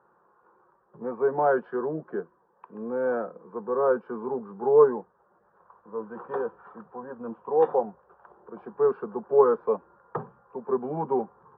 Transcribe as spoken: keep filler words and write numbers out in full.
не займаючи руки, не забираючи з рук зброю, завдяки відповідним стропам, причепивши до пояса ту приблуду,